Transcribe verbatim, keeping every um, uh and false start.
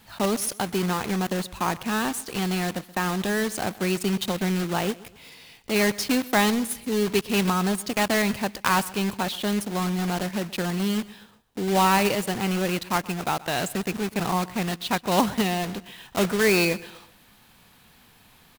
hosts of the Not Your Mother's podcast, and they are the founders of Raising Children You Like. They are two friends who became mamas together and kept asking questions along their motherhood journey. Why isn't anybody talking about this? I think we can all kind of chuckle and agree.